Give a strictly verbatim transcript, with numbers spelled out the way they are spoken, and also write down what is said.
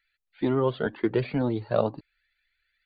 Funerals are traditionally held